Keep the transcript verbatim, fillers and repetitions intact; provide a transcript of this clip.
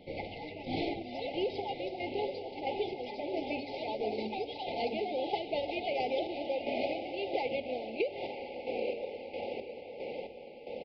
मेरी शादी में तो मैं कुछ बचपन में भी क्या बोलूँगी, आगे दो साल पहले तैयारियाँ शुरू कर दी, इतनी एक्साइटेड रहूँगी।